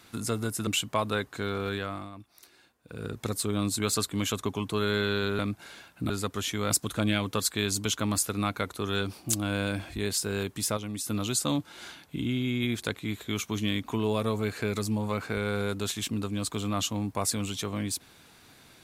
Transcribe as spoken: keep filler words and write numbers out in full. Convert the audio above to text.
za decydem przypadek ja pracując w Białostockim Ośrodku Kultury zaprosiłem na spotkanie autorskie Zbyszka Masternaka, który jest pisarzem i scenarzystą i w takich już później kuluarowych rozmowach doszliśmy do wniosku, że naszą pasją życiową jest